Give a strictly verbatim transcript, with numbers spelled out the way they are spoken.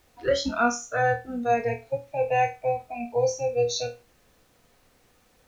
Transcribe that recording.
Ostseiten war der Kupferbergbau von großer Wirtschaft